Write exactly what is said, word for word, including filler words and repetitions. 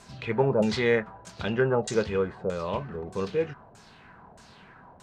개봉 당시에 안전장치가 되어 있어요. 네, 이걸 빼주